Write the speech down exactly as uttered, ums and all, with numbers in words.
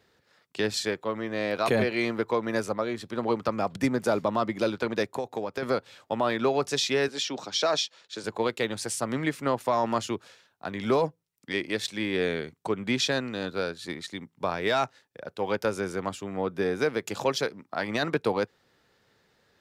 כי יש כל מיני ראפרים וכל מיני זמרים שפתאום רואים אותם מאבדים את זה על במה בגלל יותר מדי קוק או whatever, הוא אמר, אני לא רוצה שיהיה איזשהו חשש שזה קורה כי אני עושה סמים לפני הופעה או משהו, אני לא, יש לי קונדישן, יש לי בעיה, הטורט הזה זה משהו מאוד זה, וככל שהעניין בטורט,